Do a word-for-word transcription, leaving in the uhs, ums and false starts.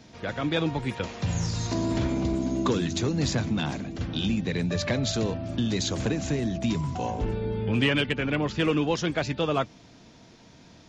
Que ha cambiado un poquito. Colchones Aznar, líder en descanso, les ofrece el tiempo. Un día en el que tendremos cielo nuboso en casi toda la